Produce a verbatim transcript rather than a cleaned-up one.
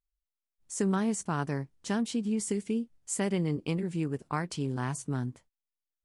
Sumayya's father, Jamshid Yusufi, said in an interview with R T last month.